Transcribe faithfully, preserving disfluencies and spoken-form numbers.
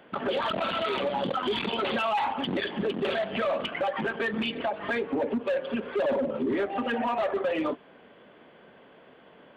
Jest lekko, tak żeby mi tak pękło, tutaj wszystko. Jest tutaj mowa tutaj.